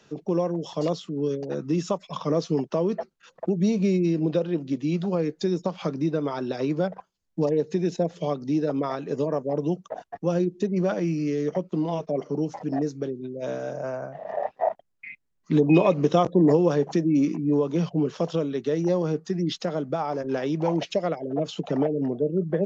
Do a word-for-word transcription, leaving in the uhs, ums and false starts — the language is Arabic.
كولر وخلاص، ودي صفحه خلاص وانطوت، وبيجي مدرب جديد وهيبتدي صفحه جديده مع اللعيبه، وهيبتدي صفحه جديده مع الاداره برضو، وهيبتدي بقى يحط النقط على الحروف بالنسبه لل للنقط بتاعته اللي هو هيبتدي يواجههم الفتره اللي جايه، وهيبتدي يشتغل بقى على اللعيبه ويشتغل على نفسه كمان المدرب.